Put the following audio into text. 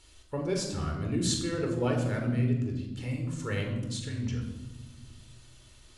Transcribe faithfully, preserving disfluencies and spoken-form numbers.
From this time, a new spirit of life animated the decaying frame of the stranger.